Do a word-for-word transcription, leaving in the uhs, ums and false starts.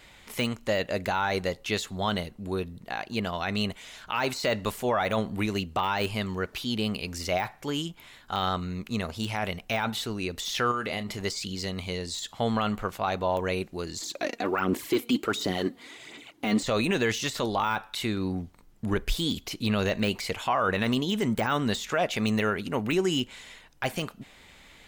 think that a guy that just won it would, uh, you know, I mean, I've said before, I don't really buy him repeating exactly. Um, you know, he had an absolutely absurd end to the season. His home run per fly ball rate was around fifty percent. And so, you know, there's just a lot to repeat, you know, that makes it hard. And I mean, even down the stretch, I mean, there are, you know, really, I think